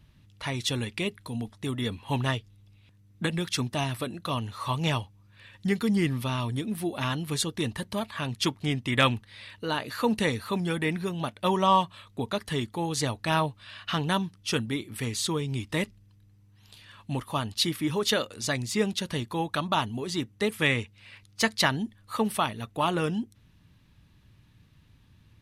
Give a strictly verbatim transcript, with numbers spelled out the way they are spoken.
Thay cho lời kết của mục tiêu điểm hôm nay, đất nước chúng ta vẫn còn khó nghèo, nhưng cứ nhìn vào những vụ án với số tiền thất thoát hàng chục nghìn tỷ đồng, lại không thể không nhớ đến gương mặt âu lo của các thầy cô dẻo cao hàng năm chuẩn bị về xuôi nghỉ Tết. Một khoản chi phí hỗ trợ dành riêng cho thầy cô cắm bản mỗi dịp Tết về chắc chắn không phải là quá lớn